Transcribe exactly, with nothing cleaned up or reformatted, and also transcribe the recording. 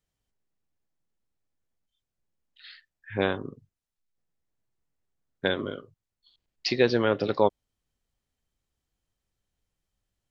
হ্যাঁ। হ্যাঁ ম্যাম। ঠিক আছে ম্যাম, তাহলে